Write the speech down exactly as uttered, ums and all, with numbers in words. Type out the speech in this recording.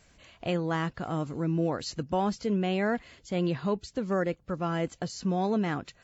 a lack of remorse. The Boston mayor saying he hopes the verdict provides a small amount